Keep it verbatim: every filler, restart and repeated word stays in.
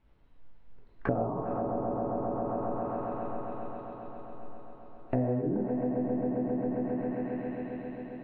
K L